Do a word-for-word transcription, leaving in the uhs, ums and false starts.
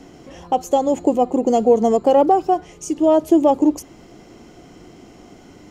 Обстановку вокруг Нагорного Карабаха, ситуацию вокруг